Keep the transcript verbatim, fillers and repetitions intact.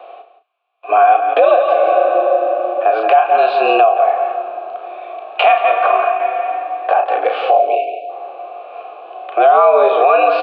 My ability has gotten us nowhere. Capricorn got there before me. They're always one